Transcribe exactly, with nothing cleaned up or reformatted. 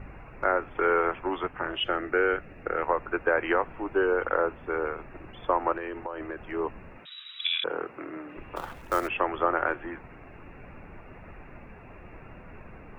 از روز پنجشنبه قابل دریافت بوده از سامانه مای مدیو. دانش آموزان عزیز